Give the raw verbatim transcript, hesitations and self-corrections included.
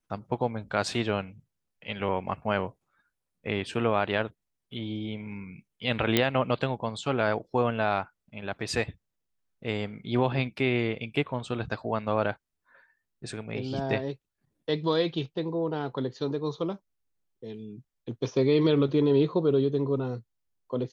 tampoco me encasillo en, en lo más nuevo. Eh, suelo variar y, mm, y en realidad no, no tengo consola, juego en la, en la P C. Em, ¿y vos en qué, en qué consola estás jugando ahora? Eso que me En la dijiste. X- Xbox X tengo una colección de consolas. El, el P C Gamer lo tiene mi hijo, pero yo tengo una colección